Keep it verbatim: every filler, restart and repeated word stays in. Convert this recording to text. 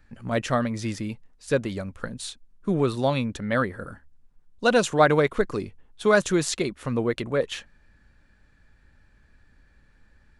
"My charming Zizi," said the young prince, who was longing to marry her, "let us ride away quickly, so as to escape from the wicked witch."